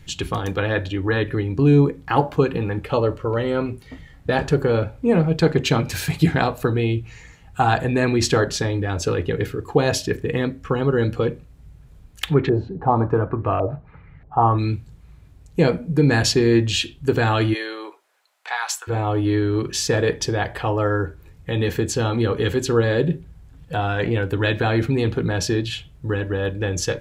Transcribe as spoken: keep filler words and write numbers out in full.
which defined, but I had to do red, green, blue, output, and then color param. That took a, you know, it took a chunk to figure out for me. Uh, and then we start saying down, so like, you know, if request, if the amp parameter input, which is commented up above, um, you know, the message, the value, pass the value, set it to that color. And if it's, um, you know, if it's red, uh, you know, the red value from the input message, red, red, then set